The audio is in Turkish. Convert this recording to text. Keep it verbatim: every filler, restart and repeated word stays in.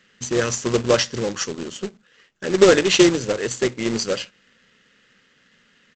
kimseye hastalığı bulaştırmamış oluyorsun. Yani böyle bir şeyimiz var, esnekliğimiz var.